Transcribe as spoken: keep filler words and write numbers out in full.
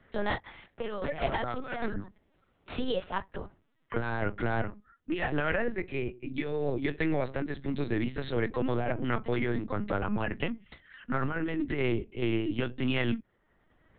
pero sí, exacto. Claro, claro. Mira, la verdad es de que yo yo tengo bastantes puntos de vista sobre cómo dar un apoyo en cuanto a la muerte. Normalmente eh, yo tenía el